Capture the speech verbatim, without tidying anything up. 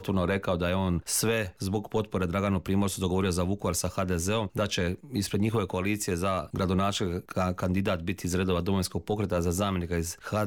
otvoreno rekao da je on sve zbog potpore Draganu Primorcu dogovorio za Vukovar sa ha de zeom, da će ispred njihove koalicije za gradonačelnika kandidat biti iz redova Domovinskog pokreta, za zamjenika iz ha